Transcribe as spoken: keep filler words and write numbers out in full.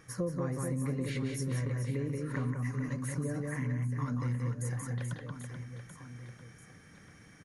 So buy single issues directly from Flexia and on their website.